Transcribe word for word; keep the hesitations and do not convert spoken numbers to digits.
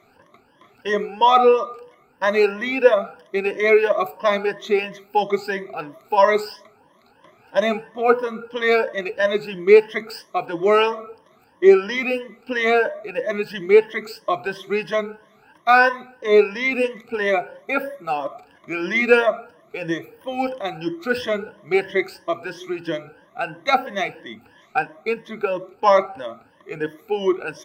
a model and a leader in the area of climate change, focusing on forests, an important player in the energy matrix of the world, a leading player in the energy matrix of this region, and a leading player, if not the leader, in the food and nutrition matrix of this region, and definitely an integral partner in the food and